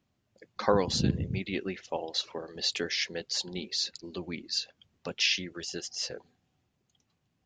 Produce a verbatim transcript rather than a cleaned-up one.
Carlson immediately falls for Mister Schmidt's niece, Louise, but she resists him.